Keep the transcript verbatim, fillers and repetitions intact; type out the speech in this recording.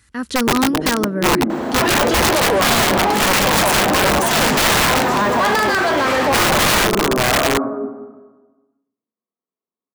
After long palaver,